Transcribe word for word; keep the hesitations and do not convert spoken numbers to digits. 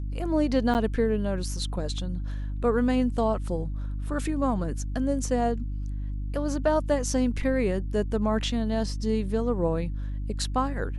Emily did not appear to notice this question, but remained thoughtful for a few moments, and then said, "It was about that same period that the Marchioness de Villeroy expired."